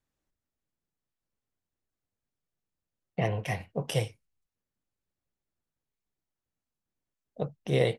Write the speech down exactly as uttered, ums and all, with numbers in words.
Căng căng. Ok. Ok.